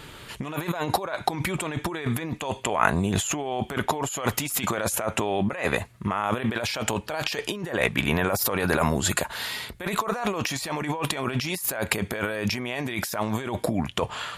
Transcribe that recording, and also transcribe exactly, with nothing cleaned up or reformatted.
Non aveva ancora compiuto neppure ventotto anni, il suo percorso artistico era stato breve, ma avrebbe lasciato tracce indelebili nella storia della musica. Per ricordarlo ci siamo rivolti a un regista che per Jimi Hendrix ha un vero culto,